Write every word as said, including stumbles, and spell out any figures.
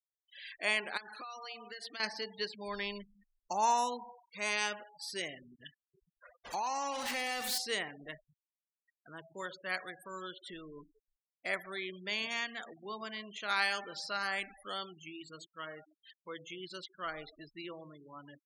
And I'm calling this message this morning, All Have Sinned. All have sinned. And of course that refers to every man, woman, and child aside from Jesus Christ, for Jesus Christ is the only one